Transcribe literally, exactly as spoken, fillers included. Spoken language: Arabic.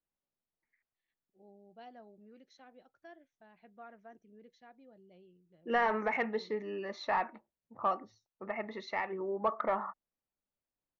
وبقى لو ميولك شعبي اكتر، فاحب اعرف بقى انت ميولك شعبي ولا ايه، لا، ولا لا، ما رومانسي بحبش اكتر؟ الشعبي خالص، ما بحبش الشعبي وبكره